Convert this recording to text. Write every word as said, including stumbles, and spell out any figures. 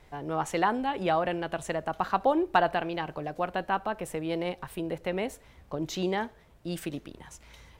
Nueva Zelanda y ahora en una tercera etapa Japón, para terminar con la cuarta etapa que se viene a fin de este mes con China y Filipinas.